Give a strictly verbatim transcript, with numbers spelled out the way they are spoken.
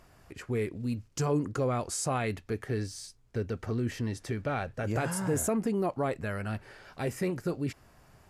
where we don't go outside because the, the pollution is too bad. That, yeah. That's, there's something not right there. And I, I think that we